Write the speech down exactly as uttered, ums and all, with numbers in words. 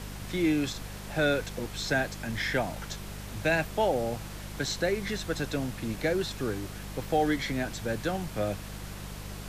confused, hurt, upset and shocked. Therefore, the stages that a dumpy goes through before reaching out to their dumper